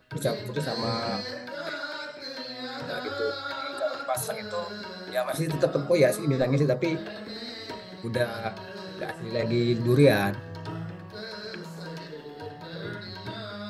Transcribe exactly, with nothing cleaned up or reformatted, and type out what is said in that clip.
bisa putus sama nah gitu. Pasang itu ya masih tetap tempoyak sih bilangnya sih, tapi udah nggak asli lagi durian.